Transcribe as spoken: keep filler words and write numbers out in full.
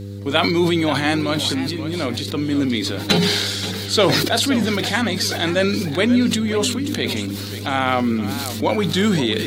without moving your hand much, and, you know, just a millimeter. So that's really the mechanics. And then when you do your sweep picking, um, what we do here